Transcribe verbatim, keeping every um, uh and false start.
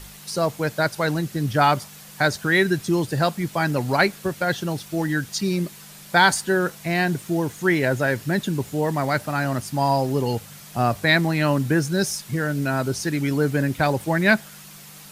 yourself with. That's why LinkedIn Jobs has created the tools to help you find the right professionals for your team faster and for free. As I've mentioned before, my wife and I own a small little uh, family-owned business here in uh, the city we live in in California.